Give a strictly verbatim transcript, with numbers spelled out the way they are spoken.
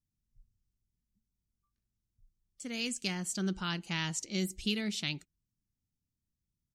Today's guest on the podcast is Peter Shank.